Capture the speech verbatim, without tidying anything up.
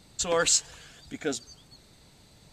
source because